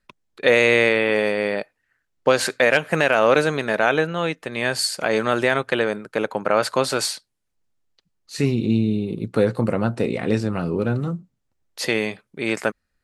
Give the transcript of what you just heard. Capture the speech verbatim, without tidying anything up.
Eh, pues eran generadores de minerales, ¿no? Y tenías ahí un aldeano que le, ven- que le comprabas cosas. Sí, y, y puedes comprar materiales de armaduras, ¿no? Sí, y también